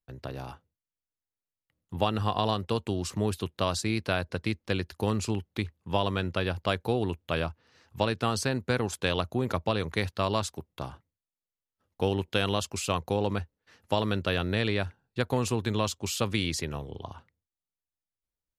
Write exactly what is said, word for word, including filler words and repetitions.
Vanha alan totuus muistuttaa siitä, että tittelit konsultti, valmentaja tai kouluttaja valitaan sen perusteella, kuinka paljon kehtaa laskuttaa. Kouluttajan laskussa on kolme, valmentajan neljä ja konsultin laskussa viisi nollaa.